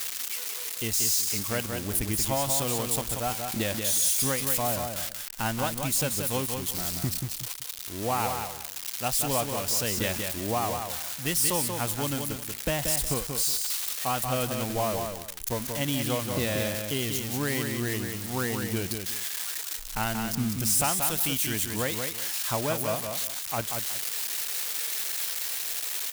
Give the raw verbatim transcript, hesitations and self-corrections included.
is incredible, with the guitar solo on top of that. Yeah, yeah. Straight fire. And like you said, the vocals, man. Wow. That's all I've got to say. Yeah. Yeah. Wow. This song has one of the best hooks I've heard in a while from any genre. Yeah. It is really, really, really good. And mm. the Sampha feature is great. However, I, I,